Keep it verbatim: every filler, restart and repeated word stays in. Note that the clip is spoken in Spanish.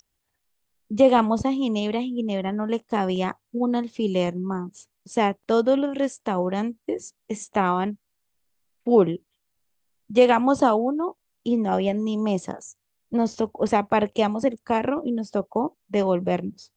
Llegamos a Ginebra, y en Ginebra no le cabía un alfiler más. O sea, todos los restaurantes estaban full. Llegamos a uno y no habían ni mesas. Nos tocó, o sea, parqueamos el carro y nos tocó devolvernos.